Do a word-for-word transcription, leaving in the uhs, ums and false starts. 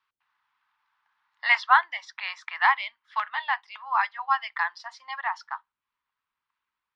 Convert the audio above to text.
Les bandes que es quedaren formen la tribu Iowa de Kansas i Nebraska.